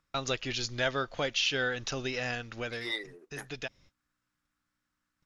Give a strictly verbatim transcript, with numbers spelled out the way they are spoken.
Sounds like you're just never quite sure until the end whether yeah. the.